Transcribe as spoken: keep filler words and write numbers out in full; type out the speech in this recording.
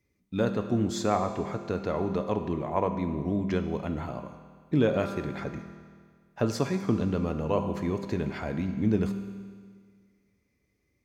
لا تقوم الساعة حتى تعود أرض العرب مروجا وأنهارا، إلى آخر الحديث. هل صحيح أن ما نراه في وقتنا الحالي من الاختلاف